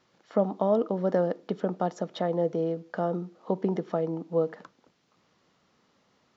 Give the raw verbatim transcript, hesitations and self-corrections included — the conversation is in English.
from all over the different parts of China. They've come hoping to find work.